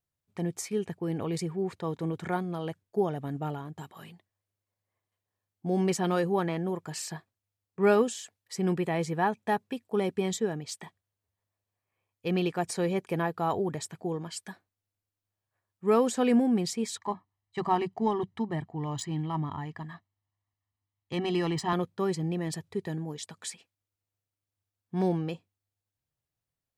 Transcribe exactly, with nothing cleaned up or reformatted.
näyttänyt siltä kuin olisi huuhtoutunut rannalle kuolevan valaan tavoin. Mummi sanoi huoneen nurkassa, Rose, sinun pitäisi välttää pikkuleipien syömistä. Emily katsoi hetken aikaa uudesta kulmasta. Rose oli mummin sisko, joka oli kuollut tuberkuloosiin lama-aikana. Emily oli saanut toisen nimensä tytön muistoksi. Mummi.